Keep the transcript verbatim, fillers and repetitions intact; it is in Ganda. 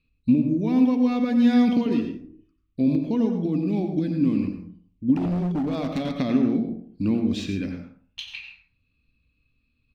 Mu buwangwa bw'Abanyankole, omukolo gwonna ogw'ennono gulina okubaako akalo n'obusera.